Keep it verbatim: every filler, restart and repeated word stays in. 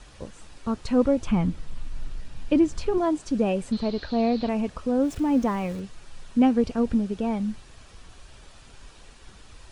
October tenth. It is two months today since I declared that I had closed my diary, never to open it again.